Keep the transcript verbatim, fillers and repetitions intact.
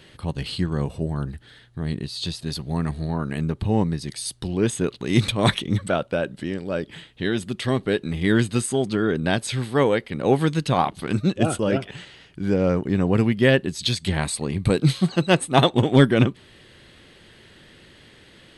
called the hero horn, right? It's just this one horn, and the poem is explicitly talking about that, being like, here's the trumpet and here's the soldier, and that's heroic and over the top. And yeah, it's like yeah. the you know, what do we get? It's just ghastly, but that's not what we're gonna